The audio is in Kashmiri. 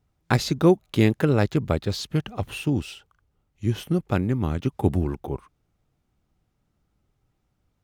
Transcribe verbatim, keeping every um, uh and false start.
اسہِ گَو کینکہٕ لٹہِ بچس پٮ۪ٹھ افسوٗس یُس نہٕ پننہِ ماجہِ قوبوٗل کور۔